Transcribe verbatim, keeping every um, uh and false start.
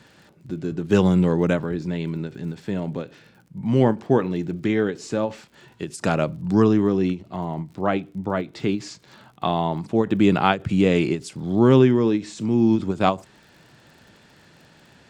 the, the the villain or whatever his name in the in the film, but more importantly, the beer itself, it's got a really really um, bright bright taste. Um, for it to be an I P A, it's really really smooth without